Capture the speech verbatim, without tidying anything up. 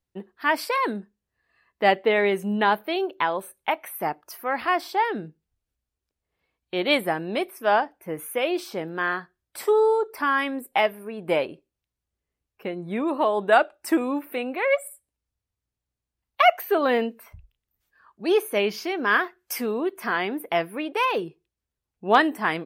Hashem, that there is nothing else except for Hashem. It is a mitzvah to say Shema two times every day. Can you hold up two fingers? Excellent! We say Shema two times every day. One time